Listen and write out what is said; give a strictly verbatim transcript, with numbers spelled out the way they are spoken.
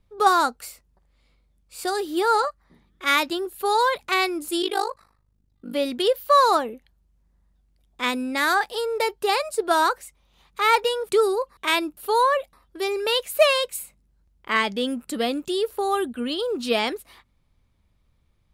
box. So here adding four and zero will be four. And now in the tens box, adding two and four will make six. Adding twenty-four green gems